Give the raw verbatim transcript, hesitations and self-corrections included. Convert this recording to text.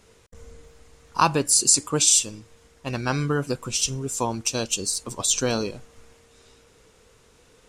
Abetz is a Christian and a member of the Christian Reformed Churches of Australia.